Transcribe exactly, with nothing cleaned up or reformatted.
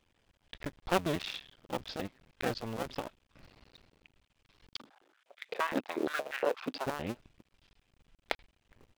Click publish, obviously, goes on the website. Okay, I think that's it for today.